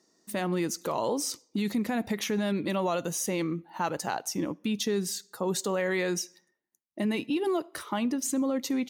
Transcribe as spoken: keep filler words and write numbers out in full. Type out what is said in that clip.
family is gulls. You can kind of picture them in a lot of the same habitats, you know, beaches, coastal areas, and they even look kind of similar to each